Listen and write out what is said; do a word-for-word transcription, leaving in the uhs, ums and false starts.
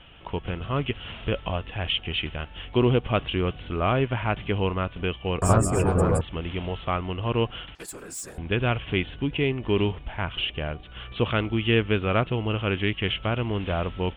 کپنهاگ به آتش کشیدن. گروه پاتریوتس لایو حد حرمت به قرآن اسمانی مسلمان ها رو به طور زنده در فیسبوک این گروه پخش کرد. سخنگوی وزارت امور خارجه کشورمون در